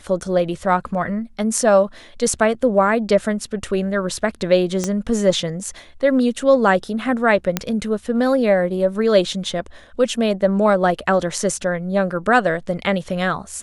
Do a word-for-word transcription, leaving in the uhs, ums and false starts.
to Lady Throckmorton, and so, despite the wide difference between their respective ages and positions, their mutual liking had ripened into a familiarity of relationship which made them more like elder sister and younger brother than anything else.